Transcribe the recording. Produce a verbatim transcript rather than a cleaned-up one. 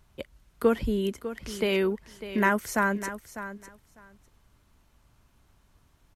Gwrhyd, lliw, nawddsant,